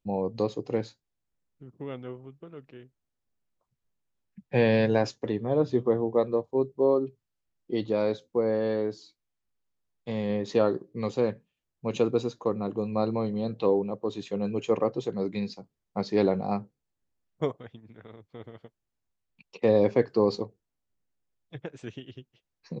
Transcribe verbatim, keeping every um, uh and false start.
como dos o tres. ¿Jugando fútbol o qué? Eh, las primeras sí fue jugando fútbol y ya después, eh, sí, al- no sé, muchas veces con algún mal movimiento o una posición en mucho rato se me esguinza, así de la nada. Ay, no. Qué defectuoso. Sí.